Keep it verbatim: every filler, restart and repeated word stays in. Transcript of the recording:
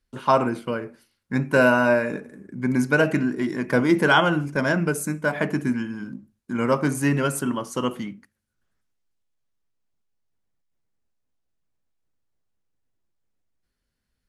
الحر شوية. انت بالنسبة لك ال... كبيئة العمل تمام، بس انت حتة ال... الإرهاق الذهني بس اللي مأثرة فيك.